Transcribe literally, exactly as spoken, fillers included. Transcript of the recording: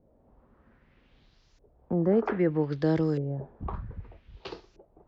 дай тебе бог здоровья